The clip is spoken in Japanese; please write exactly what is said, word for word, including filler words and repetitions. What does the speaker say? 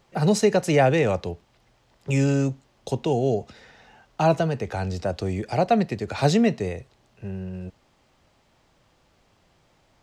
あの生活やべえわということを改めて感じたという改めてというか初めてうん